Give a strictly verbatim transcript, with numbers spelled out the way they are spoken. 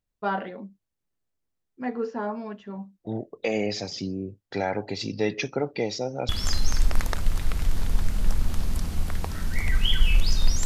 Barrio. Me gustaba mucho. Uh, es así, claro que sí. De hecho, creo que esas